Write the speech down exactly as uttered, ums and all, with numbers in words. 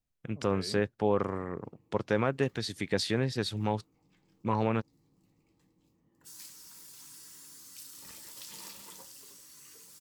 Ok. Entonces, por, por temas de especificaciones, esos mouse más o menos